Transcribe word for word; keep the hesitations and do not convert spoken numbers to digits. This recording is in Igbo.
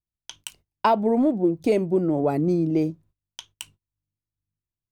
Agbụrụ m bụ nke mbụ n'ụwa niile.